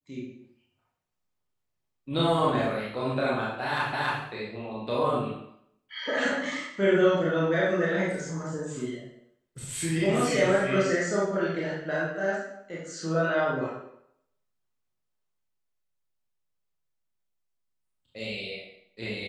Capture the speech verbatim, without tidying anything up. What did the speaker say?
No, me recontra mataste un montón. Perdón, perdón, voy a ponerlas entonces más sencillas. Sí, ¿Cómo se sí, llama el sí. proceso por el que las plantas exudan agua? Eh, eh,